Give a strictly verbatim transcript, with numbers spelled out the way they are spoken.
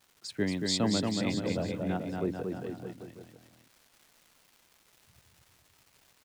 Experienced so much pain that I could not sleep.